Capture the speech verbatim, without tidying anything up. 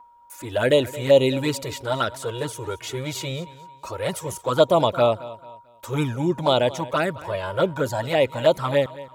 Philadelphia railway स्टेशनालागसल्ले सुरक्षेविशीं खरेंच हुस्को जाता म्हाका. थंय लूटमाराच्यो कांय भयानक गजाली आयकल्यात हांवें.